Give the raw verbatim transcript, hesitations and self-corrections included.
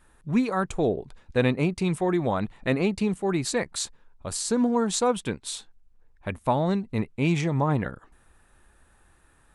We are told that in eighteen forty-one and eighteen forty-six, a similar substance had fallen in Asia Minor.